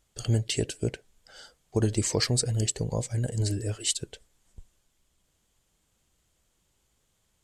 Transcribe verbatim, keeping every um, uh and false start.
experimentiert wird, wurde die Forschungseinrichtung auf einer Insel errichtet.